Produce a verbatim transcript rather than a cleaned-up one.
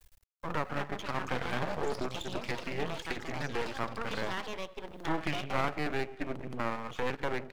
और अपना कुछ काम कर रहा है, वो दूसरे को कहती है स्थिति में बैल काम कर रहा है। तो किसी गाँव के व्यक्ति, शहर का व्यक्ति